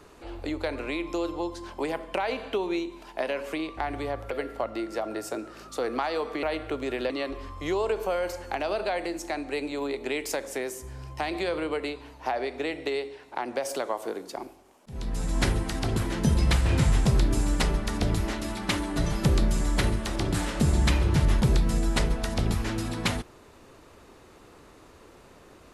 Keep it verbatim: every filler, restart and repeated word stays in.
You can read those books. We have tried to be error-free and we have went for the examination. So in my opinion, try to be reliant. Your efforts and our guidance can bring you a great success. Thank you everybody. Have a great day and best luck of your exam.